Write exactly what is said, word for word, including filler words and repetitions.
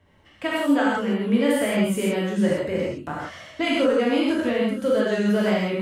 che ha fondato nel duemilasei insieme a Giuseppe Ripa. Lei il collegamento prima di tutto da Gerusalemme.